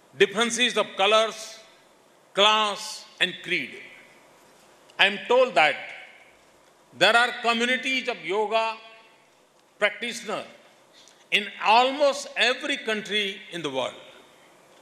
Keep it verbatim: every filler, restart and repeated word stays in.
differences of colors, class, and creed. I am told that there are communities of yoga practitioners in almost every country in the world.